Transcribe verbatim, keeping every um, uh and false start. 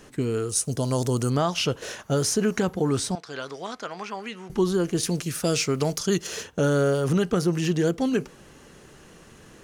que sont en ordre de marche. Euh, c'est le cas pour le centre et la droite. Alors moi j'ai envie de vous poser la question qui fâche d'entrée. Euh, vous n'êtes pas obligé d'y répondre, mais